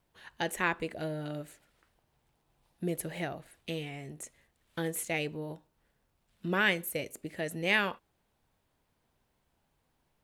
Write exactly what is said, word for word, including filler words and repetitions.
a topic of mental health and unstable mindsets, because now